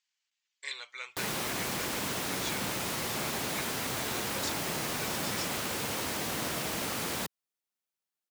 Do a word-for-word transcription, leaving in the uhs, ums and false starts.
En la planta inferior de la construcción,